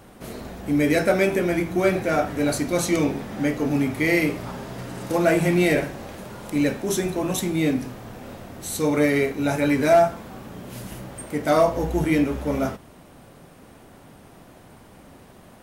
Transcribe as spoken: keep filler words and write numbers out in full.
Inmediatamente me di cuenta de la situación, me comuniqué con la ingeniera y le puse en conocimiento sobre la realidad que estaba ocurriendo con la